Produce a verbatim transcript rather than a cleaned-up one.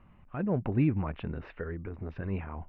I don't believe much in this fairy business anyhow.